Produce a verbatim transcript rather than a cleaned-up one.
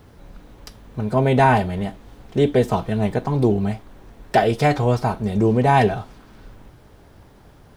มันก็ไม่ได้ไหมเนี่ยรีบไปสอบยังไงก็ต้องดูไหมกับไอ้แค่โทรศัพท์เนี่ยดูไม่ได้เหรอ